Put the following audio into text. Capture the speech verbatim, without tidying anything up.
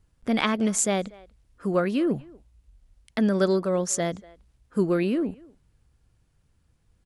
Then Agnes said, "Who are you?" And the little girl said, "Who are you?"